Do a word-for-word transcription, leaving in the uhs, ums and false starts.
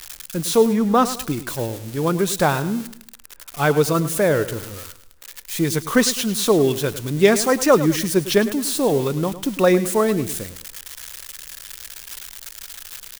And so you must be calm, you understand? I was unfair to her. She is a Christian soul, gentlemen. Yes, I tell you, she's a gentle soul and not to blame for anything.